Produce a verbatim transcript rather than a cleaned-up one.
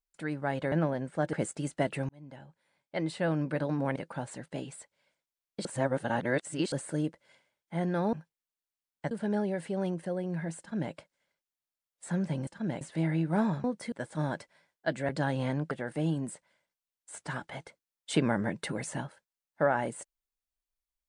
Mystery writer Annalyn flooded Christie's bedroom window and shone brittle morning across her face. Sarah found her asleep, and no, a familiar feeling filling her stomach. Something stomach's very wrong. To the thought, a dread Diane cut her veins. Stop it, she murmured to herself, her eyes